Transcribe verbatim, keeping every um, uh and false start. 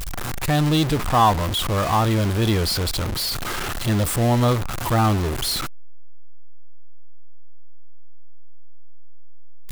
can lead to problems for audio and video systems in the form of ground loops.